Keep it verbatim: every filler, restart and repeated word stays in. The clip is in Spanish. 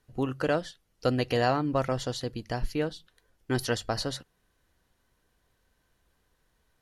sepulcros, donde quedaban borrosos epitafios, nuestros pasos